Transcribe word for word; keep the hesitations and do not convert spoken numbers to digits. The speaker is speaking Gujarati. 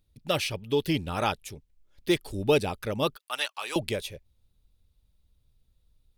ના શબ્દોથી નારાજ છું. તે ખૂબ જ આક્રમક અને અયોગ્ય છે.